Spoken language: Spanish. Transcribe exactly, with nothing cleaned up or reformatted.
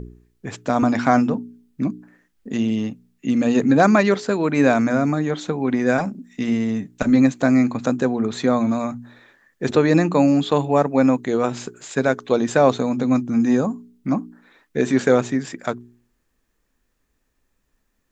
está manejando, ¿no? Y, y me, me da mayor seguridad, me da mayor seguridad y también están en constante evolución, ¿no? Esto vienen con un software, bueno, que va a s- ser actualizado, según tengo entendido, ¿no? Es decir, se va a ir